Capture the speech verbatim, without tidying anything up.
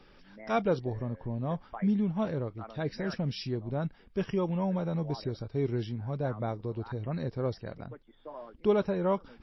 قبل از بحران کرونا میلیون‌ها عراقی که اکثرشون هم شیعه بودن به خیابونا اومدن و به سیاست‌های رژیم‌ها در بغداد و تهران اعتراض کردند. دولت عراق